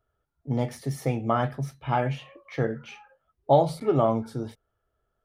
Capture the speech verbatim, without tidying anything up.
next to Saint Michael's Parish Church, also belonged to the